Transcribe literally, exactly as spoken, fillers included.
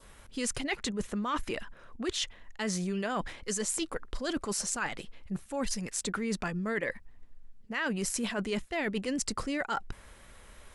He is connected with the Mafia, which, as you know, is a secret political society, enforcing its degrees by murder. Now you see how the affair begins to clear up.